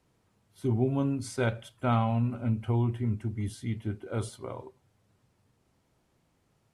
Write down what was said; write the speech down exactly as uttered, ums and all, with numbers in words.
The woman sat down and told him to be seated as well.